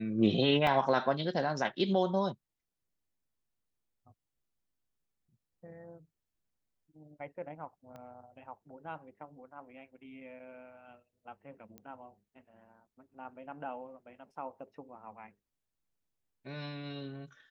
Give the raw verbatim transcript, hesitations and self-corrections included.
nghỉ hè hoặc là có những cái thời gian rảnh ít môn thôi. Thế, ngày xưa anh học ờ, đại học bốn năm thì trong bốn năm thì anh có đi ờ, làm thêm cả bốn năm không? Hay là làm mấy năm đầu, mấy năm sau tập trung vào học hành? Ừm,